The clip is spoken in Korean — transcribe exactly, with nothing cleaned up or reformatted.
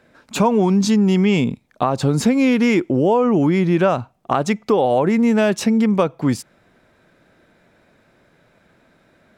정온진 님이 아, 전 생일이 오월 오일이라 아직도 어린이날 챙김받고 있어요.